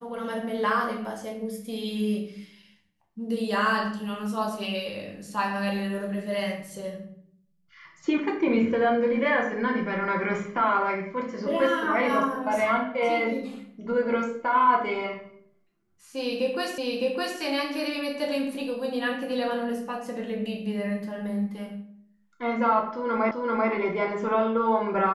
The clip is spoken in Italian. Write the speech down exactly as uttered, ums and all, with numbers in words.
con la marmellata in base ai gusti degli altri, non lo so se sai magari le loro preferenze. Sì, infatti mi stai dando l'idea, se no, di fare una crostata, che forse su questo magari posso Brava, fare anche sì. due crostate. Sì, che questi, che queste neanche devi metterle in frigo, quindi neanche ti levano le spazie per le bibite eventualmente. Esatto, uno magari, uno magari le tiene solo all'ombra.